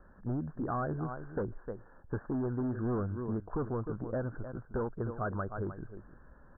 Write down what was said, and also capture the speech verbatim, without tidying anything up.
needs the eyes of faith to see in these ruins the equivalent of the edifices built inside my cages.